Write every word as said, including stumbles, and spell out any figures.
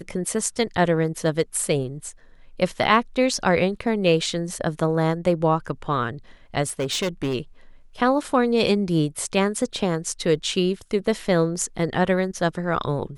the consistent utterance of its scenes. If the actors are incarnations of the land they walk upon, as they should be, California indeed stands a chance to achieve through the films an utterance of her own.